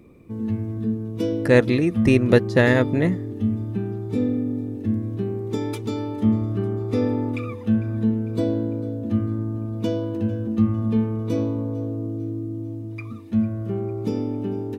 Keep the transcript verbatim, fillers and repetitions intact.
कर ली, तीन बच्चा है अपने।